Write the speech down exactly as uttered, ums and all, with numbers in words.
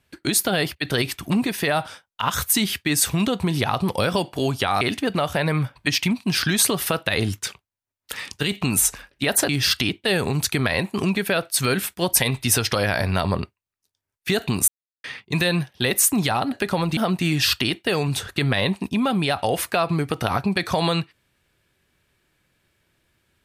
Österreich beträgt ungefähr achtzig bis hundert Milliarden Euro pro Jahr. Geld wird nach einem bestimmten Schlüssel verteilt. Drittens, derzeit die Städte und Gemeinden ungefähr zwölf Prozent dieser Steuereinnahmen. Viertens, in den letzten Jahren bekommen die, haben die Städte und Gemeinden immer mehr Aufgaben übertragen bekommen,